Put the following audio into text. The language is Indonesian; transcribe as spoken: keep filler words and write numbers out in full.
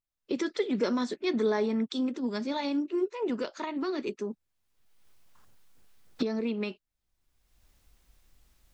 Itu tuh juga masuknya The Lion King itu bukan sih? Lion King kan juga keren banget itu. Yang remake.